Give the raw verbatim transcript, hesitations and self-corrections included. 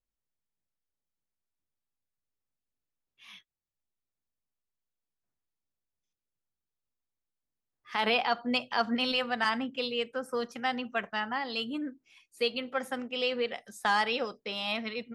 अरे अपने अपने लिए बनाने के लिए तो सोचना नहीं पड़ता ना, लेकिन सेकंड पर्सन के लिए फिर सारे होते हैं, फिर